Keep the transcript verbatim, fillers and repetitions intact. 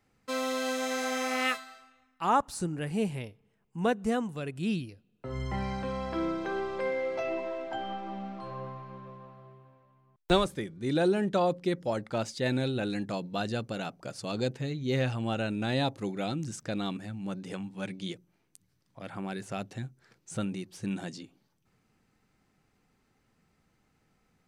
आप सुन रहे हैं मध्यम वर्गीय। नमस्ते, दी ललन टॉप के पॉडकास्ट चैनल ललन टॉप बाजा पर आपका स्वागत है। यह है हमारा नया प्रोग्राम जिसका नाम है मध्यम वर्गीय और हमारे साथ हैं संदीप सिन्हा जी।